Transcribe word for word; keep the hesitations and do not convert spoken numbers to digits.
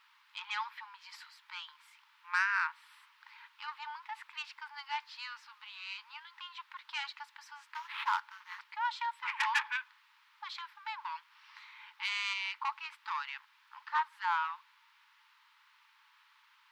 Ele é um filme de suspense, mas eu vi muitas críticas negativas sobre ele e eu não entendi porquê. Acho que as pessoas estão chatas mesmo, porque eu achei o filme bom. Eu achei o filme bem bom. É, qual que é a história? Um casal